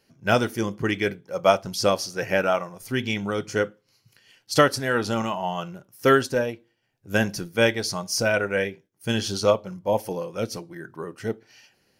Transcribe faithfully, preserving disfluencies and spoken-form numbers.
Now they're feeling pretty good about themselves as they head out on a three-game road trip. Starts in Arizona on Thursday, then to Vegas on Saturday, finishes up in Buffalo. That's a weird road trip.